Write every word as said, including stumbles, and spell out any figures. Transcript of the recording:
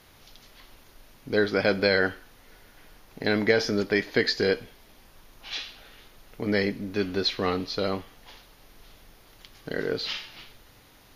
There's the head there. And I'm guessing that they fixed it when they did this run, so there it is.